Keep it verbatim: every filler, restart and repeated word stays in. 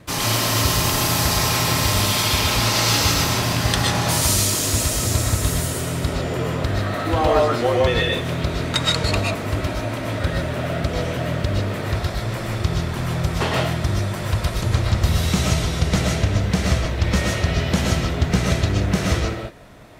Two hours and one minute.